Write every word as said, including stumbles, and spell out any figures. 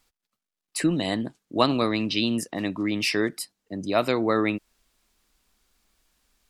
Two men, one wearing jeans and a green shirt, and the other wearing